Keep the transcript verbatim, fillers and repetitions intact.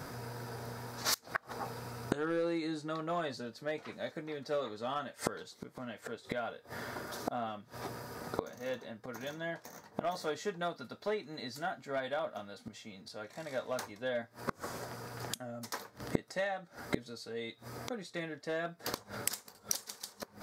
there really is no noise that it's making. I couldn't even tell it was on at first, when I first got it. Um, go ahead and put it in there. And also I should note that the platen is not dried out on this machine, so I kind of got lucky there. Um, hit tab, gives us a pretty standard tab.